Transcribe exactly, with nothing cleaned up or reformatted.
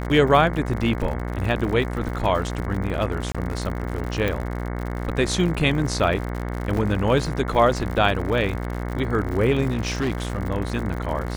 We arrived at the depot and had to wait for the cars to bring the others from the Sumterville jail. But they soon came in sight, and when the noise of the cars had died away, we heard wailing and shrieks from those in the cars.